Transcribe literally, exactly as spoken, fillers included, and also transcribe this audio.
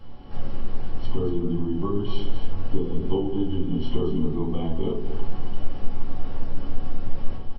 Starting to reverse the voltage and it's starting to go back up.